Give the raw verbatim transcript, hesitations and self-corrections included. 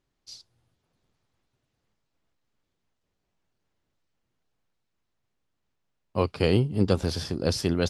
Ok, entonces es, sil- es silvestre.